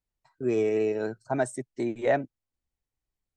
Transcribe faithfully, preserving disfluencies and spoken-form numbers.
في خمس ست ايام